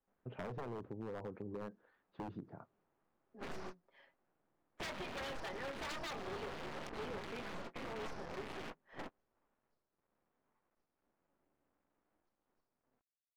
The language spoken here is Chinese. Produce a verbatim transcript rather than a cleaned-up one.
长线路徒步，然后中间休息一下。嗯，在这边反正加上也有也有这种这种也很危险。